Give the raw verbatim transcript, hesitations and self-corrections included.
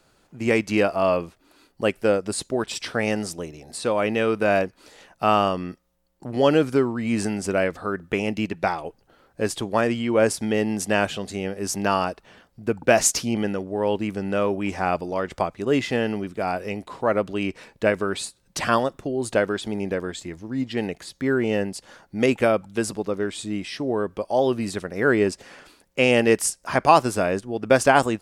the idea of like the, the sports translating. So I know that um, one of the reasons that I've heard bandied about as to why the U S men's national team is not the best team in the world, even though we have a large population, we've got incredibly diverse talent pools, diverse meaning diversity of region, experience, makeup, visible diversity, sure, but all of these different areas. And it's hypothesized, well, the best athletes